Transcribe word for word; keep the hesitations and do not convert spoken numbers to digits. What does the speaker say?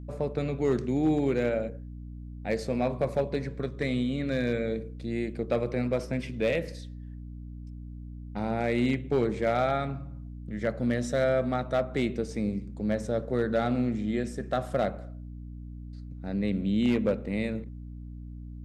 faltando gordura, aí somava com a falta de proteína, que, que eu tava tendo bastante déficit. Aí, pô, já, já começa a matar peito, assim, começa a acordar num dia, você tá fraco. Anemia batendo.